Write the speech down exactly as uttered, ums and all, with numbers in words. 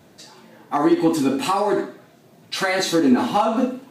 are equal to the power transferred in the hub